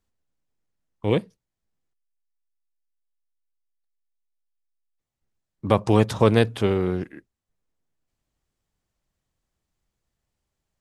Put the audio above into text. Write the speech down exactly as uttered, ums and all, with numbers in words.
Ouais. Bah pour être honnête, euh,